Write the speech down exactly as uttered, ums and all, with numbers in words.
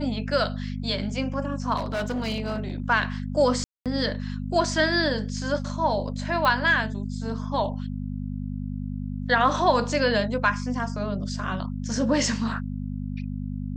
一个眼睛不太好的这么一个女伴过生日，过生日之后吹完蜡烛之后，然后这个人就把剩下所有人都杀了，这是为什么？